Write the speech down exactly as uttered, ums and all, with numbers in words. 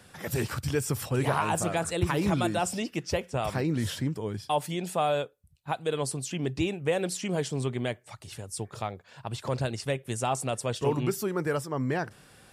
Ganz ehrlich, guck die letzte Folge an. Ja, also Alter. Ganz ehrlich, wie kann man das nicht gecheckt haben? Peinlich, schämt euch. Auf jeden Fall hatten wir dann noch so einen Stream. Mit denen, während dem Stream habe ich schon so gemerkt, fuck, ich werde so krank. Aber ich konnte halt nicht weg. Wir saßen da zwei Stunden. Bro, du bist so jemand, der das immer merkt.